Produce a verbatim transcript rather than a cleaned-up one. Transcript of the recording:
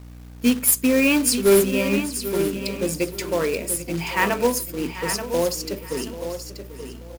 The experienced Rhodian fleet was victorious, and Hannibal's fleet was forced to flee.